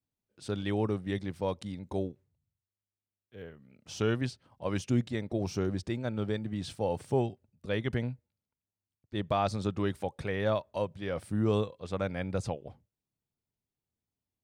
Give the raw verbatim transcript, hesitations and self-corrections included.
så lever du virkelig for at give en god øh, service. Og hvis du ikke giver en god service, det er ikke nødvendigvis for at få drikkepenge. Det er bare sådan, så du ikke får klager og bliver fyret, og så er der en anden, der tager over.